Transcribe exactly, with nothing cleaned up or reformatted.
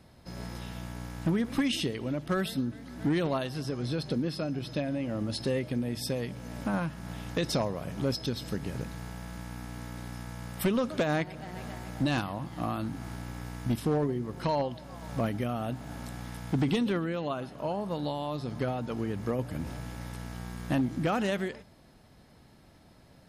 And we appreciate when a person realizes it was just a misunderstanding or a mistake and they say, ah, it's all right, let's just forget it. If we look back now on before we were called by God, we begin to realize all the laws of God that we had broken. And God every